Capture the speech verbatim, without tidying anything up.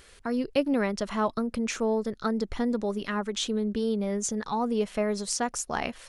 Are you ignorant of how uncontrolled and undependable the average human being is in all the affairs of sex life?